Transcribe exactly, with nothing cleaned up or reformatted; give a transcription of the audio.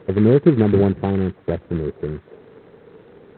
As America's number one finance destination,